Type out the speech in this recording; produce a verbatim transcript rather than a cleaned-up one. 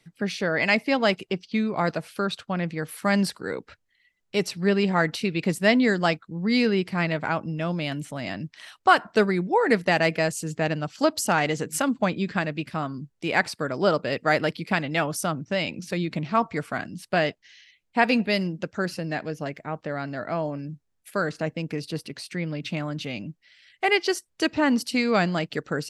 For sure. And I feel like if you are the first one of your friends group, it's really hard too, because then you're like really kind of out in no man's land. But the reward of that, I guess, is that in the flip side is at some point you kind of become the expert a little bit, right? Like you kind of know some things so you can help your friends. But having been the person that was like out there on their own first, I think is just extremely challenging. And it just depends too on like your personality.